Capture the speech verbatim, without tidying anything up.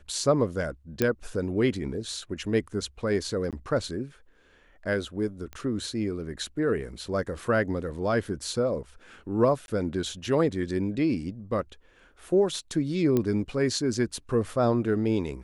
some of that depth and weightiness which make this play so impressive, as with the true seal of experience, like a fragment of life itself, rough and disjointed indeed, but forced to yield in places its profounder meaning.